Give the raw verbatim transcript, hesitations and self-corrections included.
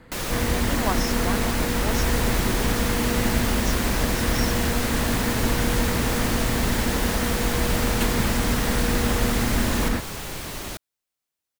It was one of the most intimidating experiences.